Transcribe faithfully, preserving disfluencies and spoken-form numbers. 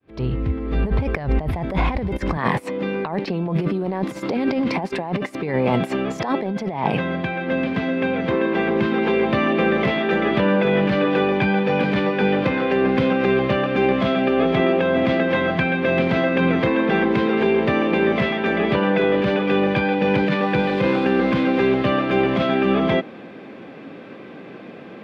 the pickup that's at the head of its class. Our team will give you an outstanding test drive experience. Stop in today.